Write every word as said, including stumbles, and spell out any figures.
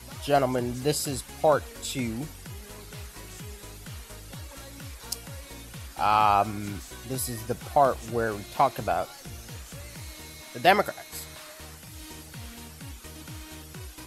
gentlemen, this is part two. Um, this is the part where we talk about the Democrats.